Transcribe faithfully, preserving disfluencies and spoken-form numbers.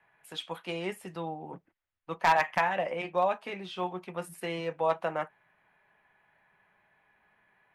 porque esse do, do cara a cara é igual aquele jogo que você bota na